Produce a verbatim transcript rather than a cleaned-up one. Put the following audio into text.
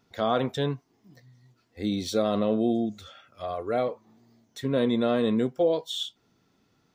Cardington. He's on old uh, Route two ninety-nine in Newports.